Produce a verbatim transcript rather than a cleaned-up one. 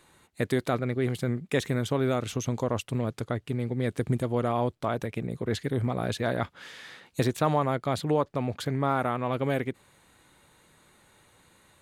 Että yhtäältä niin kuin ihmisten keskeinen solidaarisuus on korostunut, että kaikki niin kuin miettii, että mitä voidaan auttaa etenkin niin kuin riskiryhmäläisiä. Ja, ja sitten samaan aikaan se luottamuksen määrä on aika merkittävä.